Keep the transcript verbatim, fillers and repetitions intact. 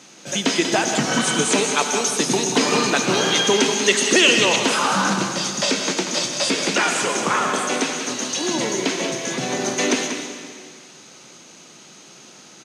Vivietta, tu pousses le son à fond, c'est bon, on a ton et ton expérience. C'est ta sauvage.